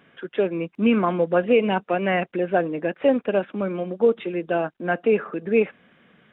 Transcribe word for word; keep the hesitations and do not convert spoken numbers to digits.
V Črni nimamo bazena, pa ne plezalnega centra, smo jim omogočili, da na teh dveh